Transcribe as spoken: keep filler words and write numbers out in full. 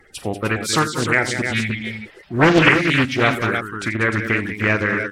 but it certainly has to be really a huge effort to get everything together.